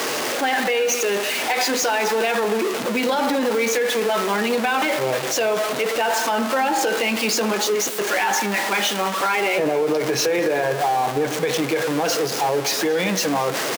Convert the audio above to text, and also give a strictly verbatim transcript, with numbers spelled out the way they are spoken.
plant-based, to exercise, whatever. We, we love doing the research. We love learning about it. Right. So if that's fun for us. So thank you so much, Lisa, for asking that question on Friday. And I would like to say that um, the information you get from us is our experience and our